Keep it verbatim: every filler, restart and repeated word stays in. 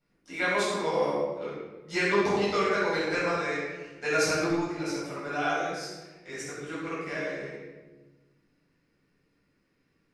digamos, como eh, yendo un poquito ahorita con el tema de, de la salud y las enfermedades, este, pues yo creo que